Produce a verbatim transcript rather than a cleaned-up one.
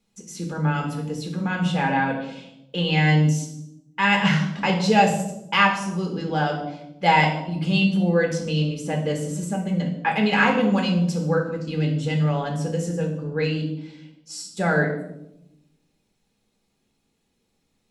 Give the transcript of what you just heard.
Supermoms with the Supermom shout out. And I, I just absolutely love that you came forward to me and you said this. This is something that, I I mean, I've been wanting to work with you in general. And so this is a great start.